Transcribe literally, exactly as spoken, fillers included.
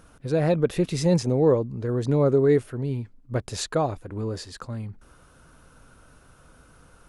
As I had but fifty cents in the world, there was no other way for me but to scoff at Willis's claim.